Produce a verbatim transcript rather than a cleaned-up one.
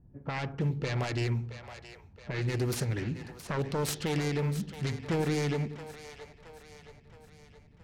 കാറ്റും പേമാരിയും. കഴിഞ്ഞ ദിവസങ്ങളിൽ സൗത്ത് ഓസ്ട്രേലിയയിലും വിക്ടോറിയയിലും